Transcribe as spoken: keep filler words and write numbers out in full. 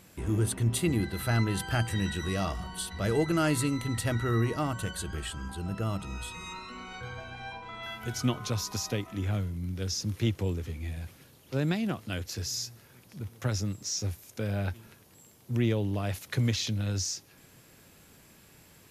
who has continued the family's patronage of the arts by organising contemporary art exhibitions in the gardens. It's not just a stately home, there's some people living here. They may not notice the presence of their real-life commissioners.